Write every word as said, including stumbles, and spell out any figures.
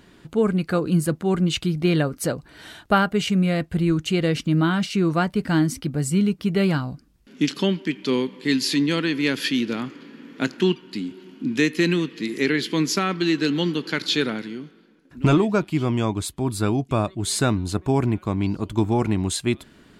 zapornikov in zaporniških delavcev. Papež jim je pri včerajšnji maši v Vatikanski baziliki dejal: Il compito che il Signore vi affida a tutti detenuti e responsabili del mondo carcerario. Naloga, ki vam jo Gospod zaupa vsem zapornikom in odgovornim v svetu,